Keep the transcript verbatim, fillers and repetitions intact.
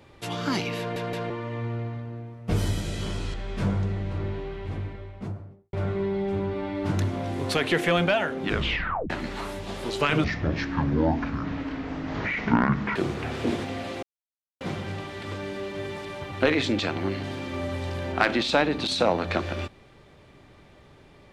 Five. Looks like you're feeling better. Yes. Those vitamins. Stay tuned. Ladies and gentlemen, I've decided to sell the company.